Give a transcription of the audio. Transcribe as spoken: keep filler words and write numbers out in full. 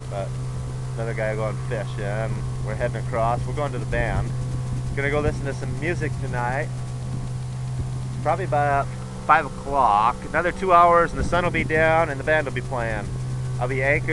but another guy going fishing. We're heading across. We're going to the band. Gonna go listen to some music tonight. Probably about five o'clock. Another two hours and the sun will be down and the band will be playing. I'll be anchored.